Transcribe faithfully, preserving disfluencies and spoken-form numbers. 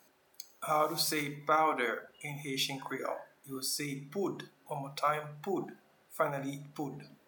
How to say powder in Haitian Creole? You will say poudre. One more time, poudre. Finally, poudre.